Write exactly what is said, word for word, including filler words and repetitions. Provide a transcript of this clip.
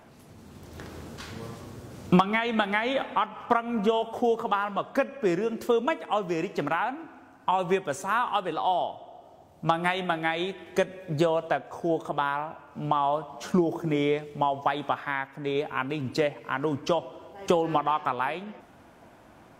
mà ngày mà ngày ọt prăng vô khu khá bàn mà kết về rương thơ mách oi về rích chầm rán oi về bà xá oi về lọ mà ngày mà ngày kết vô ta khu khá bàn màu chluộc nè màu vay bà hạc nè anh đi chê anh đi cho chôn mà đó cả lấy